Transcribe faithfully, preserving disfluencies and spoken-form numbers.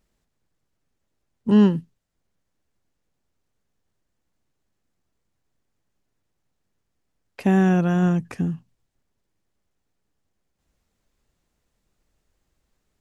Hum, caraca.